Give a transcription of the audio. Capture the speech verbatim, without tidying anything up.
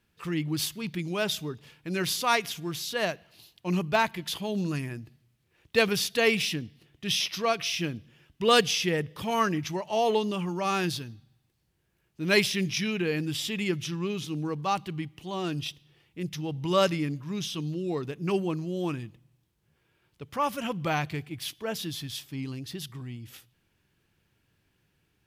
Krieg was sweeping westward, and their sights were set on Habakkuk's homeland. Devastation, destruction, bloodshed, carnage were all on the horizon. The nation Judah and the city of Jerusalem were about to be plunged into a bloody and gruesome war that no one wanted. The prophet Habakkuk expresses his feelings, his grief.